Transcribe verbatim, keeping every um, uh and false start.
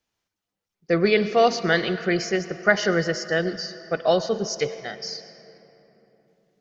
The reinforcement increases the pressure resistance, but also the stiffness.